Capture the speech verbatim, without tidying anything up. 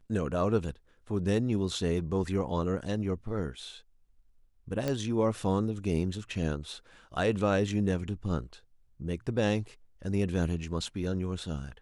No doubt of it, for then you will save both your honor and your purse. But as you are fond of games of chance, I advise you never to punt. Make the bank, and the advantage must be on your side.